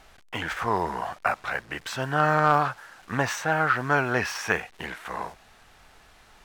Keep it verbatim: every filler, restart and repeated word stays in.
Il faut, après bip sonore, message me laisser, il faut.